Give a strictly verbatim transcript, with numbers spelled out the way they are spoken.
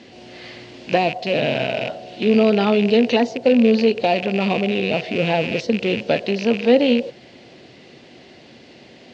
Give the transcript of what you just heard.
that, uh, you know, now Indian classical music, I don't know how many of you have listened to it, but it's a very